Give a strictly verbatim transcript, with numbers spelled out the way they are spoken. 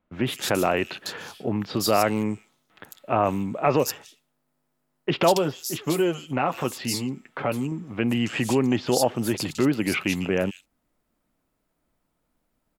Gewicht verleiht, um zu sagen, ähm, also ich glaube, ich würde nachvollziehen können, wenn die Figuren nicht so offensichtlich böse geschrieben wären.